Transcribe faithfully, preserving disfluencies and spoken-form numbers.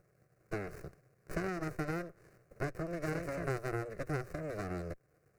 درسته. چرا مثلا به تو میگن که نظرندگی تاثیر میذارن